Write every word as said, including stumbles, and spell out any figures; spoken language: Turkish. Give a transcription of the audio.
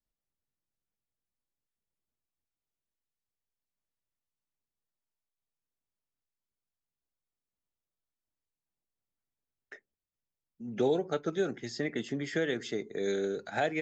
Doğru, katılıyorum kesinlikle. Çünkü şöyle bir şey, e, her